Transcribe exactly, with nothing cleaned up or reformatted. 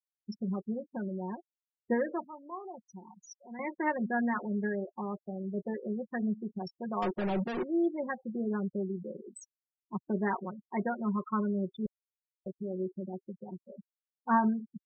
some help me with some of that. There is a hormonal test, and I actually haven't done that one very often, but there is a pregnancy test for dogs, and I believe they have to be around thirty days after that one. I don't know how commonly it's used to a reproductive doctor. Um,